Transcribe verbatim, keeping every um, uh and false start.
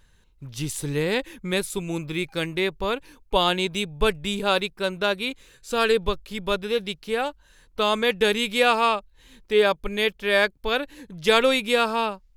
जिसलै में समुंदरी कंढे पर पानी दी बड्डी हारी कंधा गी साढ़े बक्खी बधदे दिक्खेआ तां में डरी गेआ हा ते अपने ट्रैक पर जड़ होई गेआ हा।